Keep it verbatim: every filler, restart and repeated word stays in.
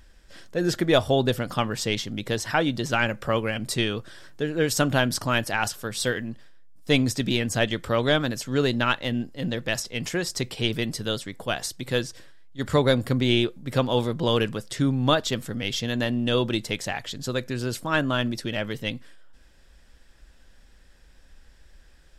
This could be a whole different conversation, because how you design a program too, there, there's sometimes clients ask for certain things to be inside your program, and it's really not in, in their best interest to cave into those requests, because your program can be become over bloated with too much information, and then nobody takes action. So like there's this fine line between everything.